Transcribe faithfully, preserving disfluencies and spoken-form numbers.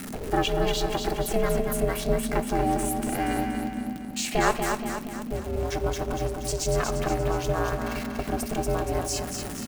wrażenie, że tradycyjna medycyna to jest e, świat, że można, można wrócić na, o którym można po prostu rozmawiać.